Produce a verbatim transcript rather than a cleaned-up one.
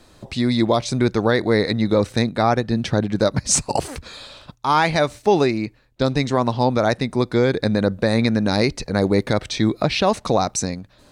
you. You watch them do it the right way and you go, thank God I didn't try to do that myself. I have fully done things around the home that I think look good and then a bang in the night and I wake up to a shelf collapsing.